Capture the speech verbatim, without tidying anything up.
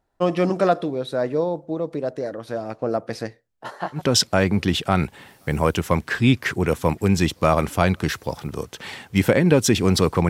No, yo nunca la tuve, o sea, yo puro piratear, o sea, con la P C. Kommt das eigentlich an, wenn heute vom Krieg oder vom unsichtbaren Feind gesprochen wird? Wie verändert sich unsere Kommunikation?